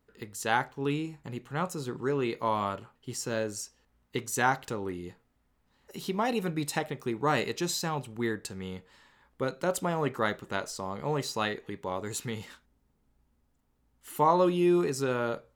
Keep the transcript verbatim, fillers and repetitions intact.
exactly, and he pronounces it really odd. He says exactly. He might even be technically right. It just sounds weird to me. But that's my only gripe with that song. Only slightly bothers me. Follow You is a